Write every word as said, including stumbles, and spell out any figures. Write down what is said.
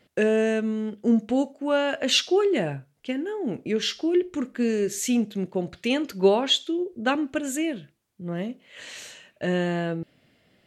um, um pouco a, a escolha. Que é não, eu escolho porque sinto-me competente, gosto, dá-me prazer, não é? Uh,